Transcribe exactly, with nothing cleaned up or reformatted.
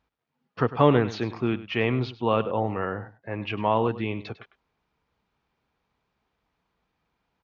Proponents include James Blood Ulmer and Jamaaladeen Taqi.